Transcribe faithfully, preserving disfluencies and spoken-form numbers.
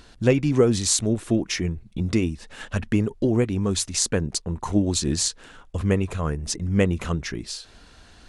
Lady Rose's small fortune, indeed, had been already mostly spent on causes of many kinds in many countries.